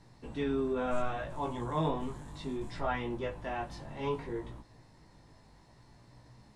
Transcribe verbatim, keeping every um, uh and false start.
do uh, on your own to try and get that anchored.